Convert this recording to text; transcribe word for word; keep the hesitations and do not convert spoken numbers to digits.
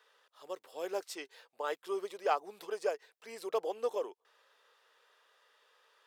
আমার ভয় লাগছে, মাইক্রোওয়েভে যদি আগুন ধরে যায়। প্লিজ ওটা বন্ধ করো।